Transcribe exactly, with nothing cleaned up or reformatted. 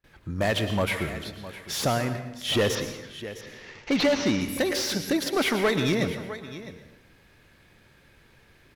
Magic Mushrooms. Signed, Jesse. Hey Jesse, thanks, thanks so much for writing in.